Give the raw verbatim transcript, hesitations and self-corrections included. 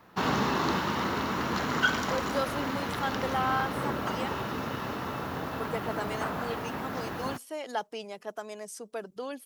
Pues yo soy muy fan de la sandía, porque acá también es muy rica, muy dulce. La piña acá también es súper dulce.